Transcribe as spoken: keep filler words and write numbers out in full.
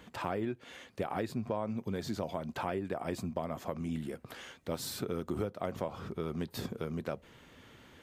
Teil der Eisenbahn und es ist auch ein Teil der Eisenbahnerfamilie. Das äh, gehört einfach äh, mit, äh, mit dabei.